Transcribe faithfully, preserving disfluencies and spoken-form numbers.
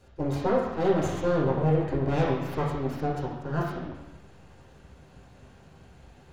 There was one famous scene that Wellington Downs sat in the centre laughing.